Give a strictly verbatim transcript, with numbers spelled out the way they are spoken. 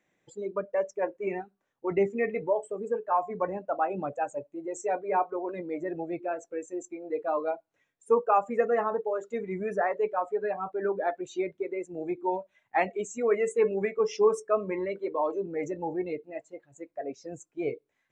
एक बार टच करती है ना, वो डेफिनेटली बॉक्स ऑफिस पर काफ़ी बढ़िया तबाही मचा सकती है। जैसे अभी आप लोगों ने मेजर मूवी का स्पेशल स्क्रीन देखा होगा, सो काफ़ी ज़्यादा यहाँ पे पॉजिटिव रिव्यूज़ आए थे, काफ़ी ज़्यादा यहाँ पे लोग अप्रिशिएट किए थे इस मूवी को, एंड इसी वजह से मूवी को शोज़ कम मिलने के बावजूद मेजर मूवी ने इतने अच्छे खासे कलेक्शंस किए।